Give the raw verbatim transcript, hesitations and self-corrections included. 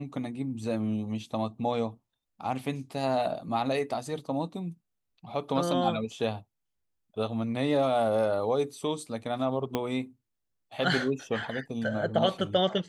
ممكن اجيب زي مش طماطمايه، عارف انت، معلقه عصير طماطم، احطه مثلا على اه. وشها. رغم ان هي وايت صوص، لكن انا برضو ايه، بحب الوش والحاجات ت- تحط المقرمشه دي. الطماطم